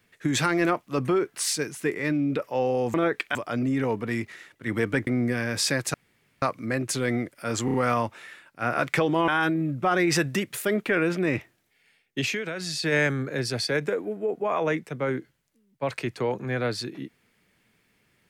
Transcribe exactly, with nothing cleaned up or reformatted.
Who's hanging up the boots? It's the end of a Nero, but he, but he will be a big uh, set up mentoring as well uh, at Kilmarnock. And Barry's a deep thinker, isn't he? He sure is. Um, as I said, what, what I liked about Burkie talking there is he,